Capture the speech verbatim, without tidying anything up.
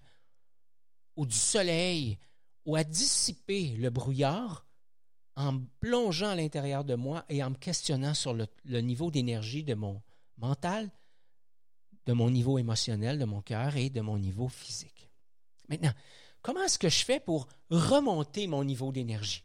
ou du soleil ou à dissiper le brouillard en me plongeant à l'intérieur de moi et en me questionnant sur le, le niveau d'énergie de mon mental, de mon niveau émotionnel, de mon cœur et de mon niveau physique. Maintenant, comment est-ce que je fais pour remonter mon niveau d'énergie?